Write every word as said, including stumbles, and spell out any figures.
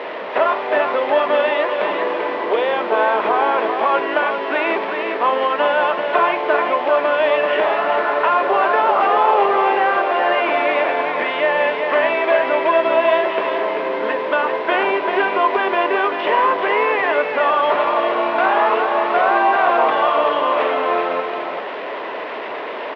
Tough as a woman, wear my heart upon my sleeve. I wanna fight like a woman. I wanna own what I believe. Be as brave as a woman. Lift my faith to the women who carry us on. Oh, oh.